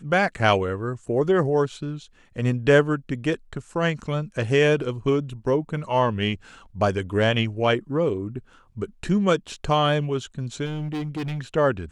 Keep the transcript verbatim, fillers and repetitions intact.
back, however, for their horses and endeavored to get to Franklin ahead of Hood's broken army by the Granny White Road, but too much time was consumed in getting started.